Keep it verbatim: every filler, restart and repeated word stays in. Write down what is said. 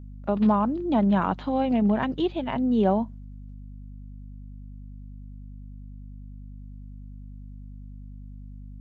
Ờ, món nhỏ nhỏ thôi, mày muốn ăn ít hay là ăn nhiều?